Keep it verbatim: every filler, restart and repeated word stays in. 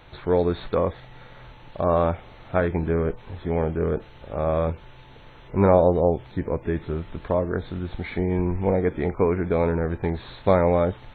for all this stuff, uh, how you can do it if you want to do it. Uh, and then I'll, I'll keep updates of the progress of this machine when I get the enclosure done and everything's finalized.